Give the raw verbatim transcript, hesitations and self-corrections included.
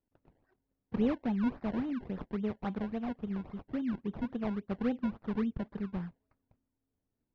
При этом мы стараемся, чтобы образовательные системы учитывали потребности рынка труда.